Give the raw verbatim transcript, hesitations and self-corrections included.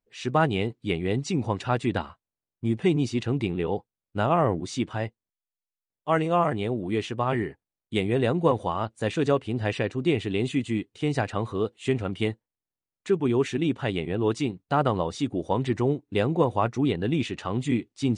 十八年演员境况差距大，女配逆袭成顶流，男二二五戏拍。二零二二年五月十八日，演员梁冠华在社交平台晒出电视连续剧《天下长河》宣传片。这部由实力派演员罗晋搭档老戏骨黄志忠、梁冠华主演的历史长剧，近